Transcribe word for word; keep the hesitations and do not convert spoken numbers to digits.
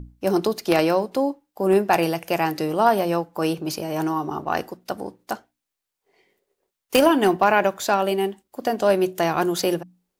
johon tutkija joutuu, kun ympärille kerääntyy laaja joukko ihmisiä janoamaan vaikuttavuutta. Tilanne on paradoksaalinen, kuten toimittaja Anu Silver